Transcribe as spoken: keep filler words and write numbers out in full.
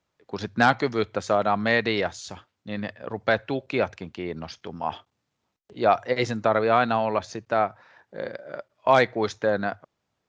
kun sit näkyvyyttä saadaan mediassa, niin rupeaa tukijatkin kiinnostumaan. Ja ei sen tarvitse aina olla sitä aikuisten